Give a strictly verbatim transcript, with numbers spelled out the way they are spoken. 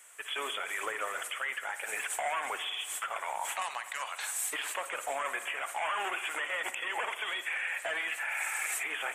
Suicide. He laid on a train track and his arm was cut off. Oh my God. His fucking arm, it's an armless man came up to me and he's he's like,